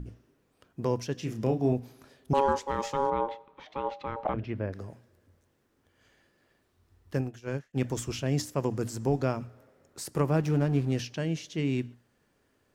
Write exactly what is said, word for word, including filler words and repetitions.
bo przeciw Bogu nie można osiągnąć szczęścia prawdziwego. Ten grzech nieposłuszeństwa wobec Boga sprowadził na nich nieszczęście i